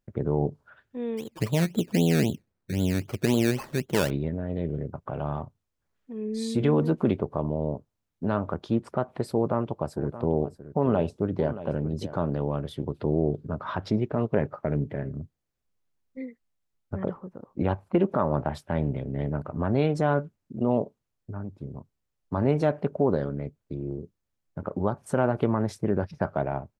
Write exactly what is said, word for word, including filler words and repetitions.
だけど、うん。基本的に、うん、とても優秀とは言えないレベルだから、う資料ーん。作りとかも、なんか気使って相談とかすると、本来一人でやったらにじかんで終わる仕事を、なんかはちじかんくらいかかるみたいな。うんなんか、なるほど。やってる感は出したいんだよね。なんか、マネージャーの、なんていうの、マネージャーってこうだよねっていう、なんか、上っ面だけ真似してるだけだから、